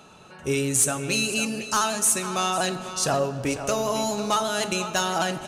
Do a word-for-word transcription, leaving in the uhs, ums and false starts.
এ জমিন আসমান সব তোমারি দান